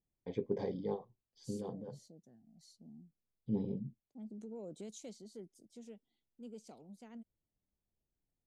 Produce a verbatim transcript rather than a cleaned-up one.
还是不太一样生长的。是的，是。嗯，但是不过我觉得确实是，就是那个小龙虾。